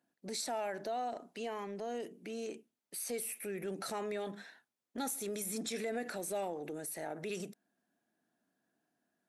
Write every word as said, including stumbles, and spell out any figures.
Dışarıda bir anda bir ses duydun, kamyon, nasıl diyeyim, bir zincirleme kaza oldu mesela. Biri